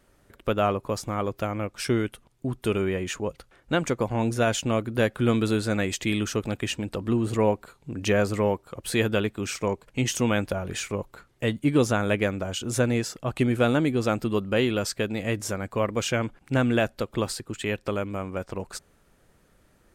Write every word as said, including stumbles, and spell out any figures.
pedálok használatának, sőt, úttörője is volt. Nem csak a hangzásnak, de különböző zenei stílusoknak is, mint a blues rock, jazz rock, a pszichedelikus rock, instrumentális rock. Egy igazán legendás zenész, aki mivel nem igazán tudott beilleszkedni egy zenekarba sem, nem lett a klasszikus értelemben vett rock.